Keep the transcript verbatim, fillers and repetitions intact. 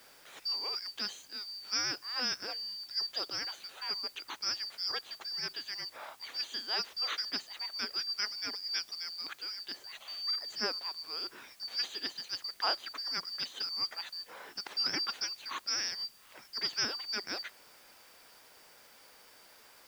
Das unter das mit ich müsste selbst vorstellen, dass ich mich mal möchte und das als Helm haben will. Ich wüsste, dass das was gut als ich mir das zu ermöglichen, für Hilfe zu spielen. Und ich will nicht mehr Mensch.